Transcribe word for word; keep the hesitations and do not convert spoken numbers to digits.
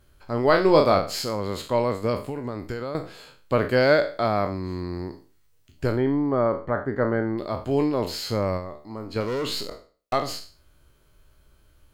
Enguany novetats a les escoles de Formentera perquè eh, tenim eh, pràcticament a punt els eh, menjadors